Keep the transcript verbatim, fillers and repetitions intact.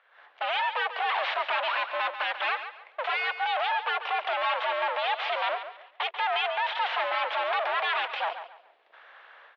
ঋণ পাত্র হিসাবে আপনার টাকা যা আপনি ঋণ পাত্র কেনার জন্য দিয়েছিলেন একটা নির্দিষ্ট সময়ের জন্য ধরে রাখে।